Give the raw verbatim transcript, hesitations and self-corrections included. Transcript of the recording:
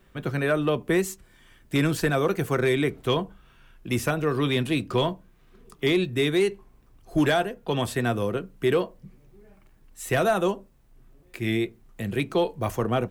General López tiene un senador que fue reelecto, Lisandro Rudy Enrico. Él debe jurar como senador, pero se ha dado que Enrico va a formar